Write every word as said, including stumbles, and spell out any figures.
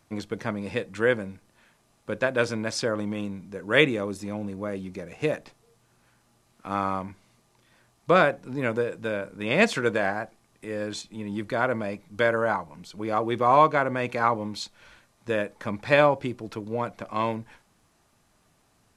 is becoming a hit driven, but that doesn't necessarily mean that radio is the only way you get a hit. Um, but you know, the, the, the answer to that is, you know, you've got to make better albums. We all, we've all got to make albums that compel people to want to own